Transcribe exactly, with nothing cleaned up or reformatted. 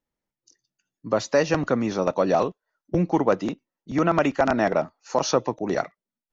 Vesteix amb camisa de coll alt, un corbatí i una americana negra, força peculiar.